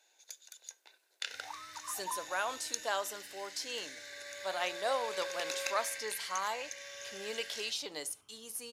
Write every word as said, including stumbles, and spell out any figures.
since around two thousand fourteen, but I know that when trust is high, communication is easy